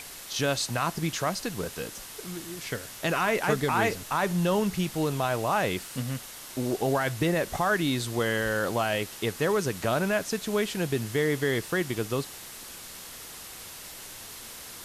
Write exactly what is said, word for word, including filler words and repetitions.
just not to be trusted with it. Sure. And I, For I, good I, reason. I've known people in my life mm-hmm. w- where I've been at parties where, like, if there was a gun in that situation, I've been very, very afraid because those